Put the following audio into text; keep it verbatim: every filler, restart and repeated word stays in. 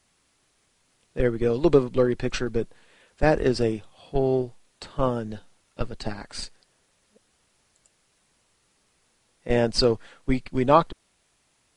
There we go. A little bit of a blurry picture, but that is a whole ton of attacks. And so we we knocked